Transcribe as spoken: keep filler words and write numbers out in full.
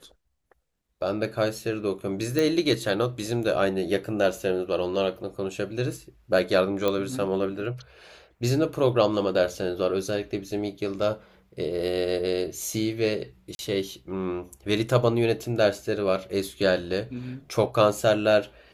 Ben de Kayseri'de okuyorum. Bizde elli geçer not. Bizim de aynı yakın derslerimiz var. Onlar hakkında konuşabiliriz. Belki yardımcı Hı. olabilirsem olabilirim. Bizim de programlama derslerimiz var. Özellikle bizim ilk yılda eee, C ve şey hmm, veri tabanı yönetim dersleri var. S Q L'li. Hı hı. Çok kanserler.